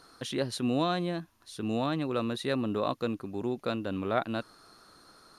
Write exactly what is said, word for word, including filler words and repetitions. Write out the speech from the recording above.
Syiah semuanya, semuanya ulama Syiah mendoakan keburukan dan melaknat